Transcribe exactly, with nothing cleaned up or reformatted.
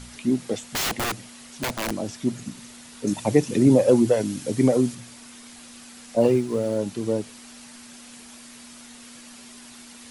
كيوب، بس سمعت عن ايس كيوب الحاجات القديمه قوي بقى، القديمه قوي. ايوه دوبات.